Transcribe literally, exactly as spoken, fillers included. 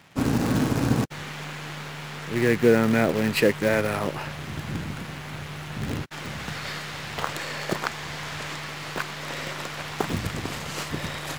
We gotta go down that way and check that out.